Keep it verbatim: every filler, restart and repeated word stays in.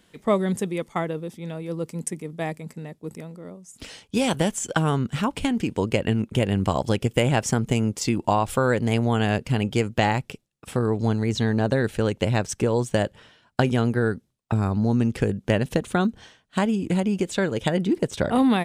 program to be a part of if, you know, you're looking to give back and connect with young girls. Yeah, that's um, how can people get in, get involved? Like if they have something to offer and they want to kind of give back for one reason or another, or feel like they have skills that a younger um, woman could benefit from. How do you how do you get started? Like, how did you get started? Oh my